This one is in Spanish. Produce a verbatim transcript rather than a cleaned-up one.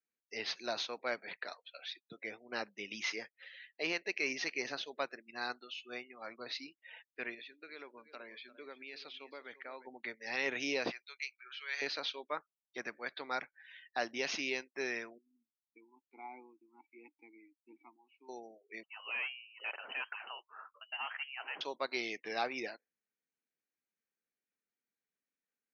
es la sopa de pescado. O sea, siento que es una delicia. Hay gente que dice que esa sopa termina dando sueño o algo así, pero yo siento que lo contrario. Yo siento que a mí esa sopa de pescado como que me da energía. Siento que incluso es esa sopa que te puedes tomar al día siguiente de un de unos tragos, de una fiesta, que del famoso eh, sopa que te da vida.